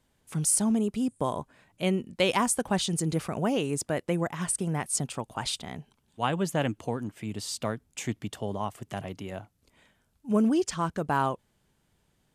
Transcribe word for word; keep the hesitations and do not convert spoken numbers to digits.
from so many people. And they asked the questions in different ways, but they were asking that central question. Why was that important for you to start Truth Be Told off with that idea? When we talk about